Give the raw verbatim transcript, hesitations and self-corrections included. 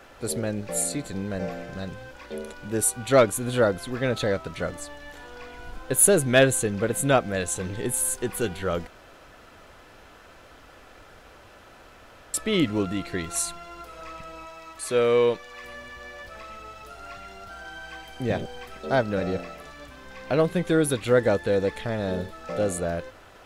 This Mancetin, man, man, this drugs, the drugs. We're gonna check out the drugs. It says medicine, but it's not medicine. It's it's a drug. Speed will decrease. So, yeah, I have no idea. I don't think there is a drug out there that kind of does that.